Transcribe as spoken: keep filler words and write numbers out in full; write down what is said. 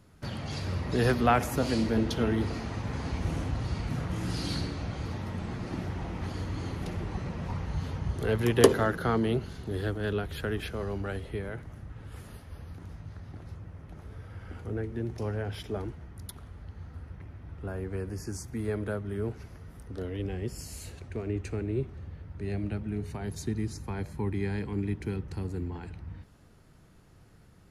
They have lots of inventory. Everyday car coming. We have a luxury showroom right here. অনেকদিন পরে আসলাম live. This is B M W, very nice twenty twenty B M W five series five forty i, only twelve thousand miles.